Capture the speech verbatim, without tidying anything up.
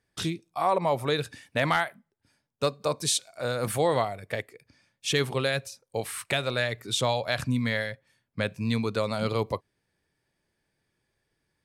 allemaal volledig... Nee, maar dat, dat is uh, een voorwaarde. Kijk, Chevrolet of Cadillac zal echt niet meer met een nieuw model naar Europa